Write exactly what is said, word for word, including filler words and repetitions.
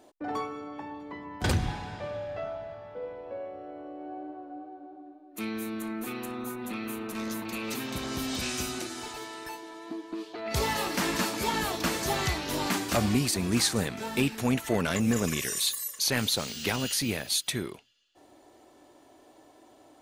Amazingly slim, eight point four nine millimeters. Samsung Galaxy S two.